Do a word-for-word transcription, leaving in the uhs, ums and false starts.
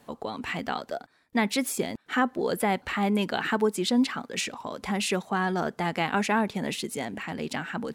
光拍到的。那之前哈勃在拍那个哈勃集生场的时候，他是花了大概二十二天的时间拍了一张哈勃